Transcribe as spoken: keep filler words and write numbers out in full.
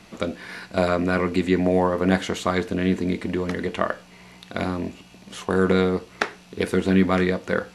And um, that'll give you more of an exercise than anything you can do on your guitar. Um, swear to, if there's anybody up there.